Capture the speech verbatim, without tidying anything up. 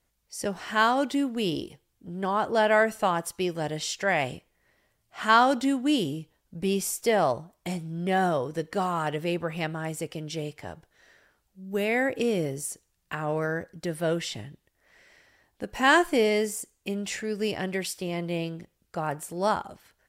So how do we not let our thoughts be led astray? How do we be still and know the God of Abraham, Isaac, and Jacob? Where is our devotion? The path is in truly understanding God's love.